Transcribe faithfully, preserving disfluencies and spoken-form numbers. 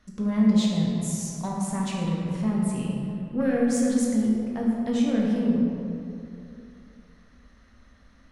Blandishments, all saturated with fancy, were, so to speak, of azure hue.